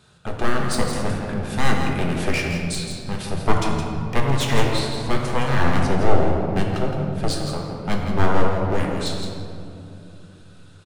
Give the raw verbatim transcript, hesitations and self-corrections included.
A brown settler confirmed inefficient at the bottom demonstrates that there are the raw mental, physical, and moral risks.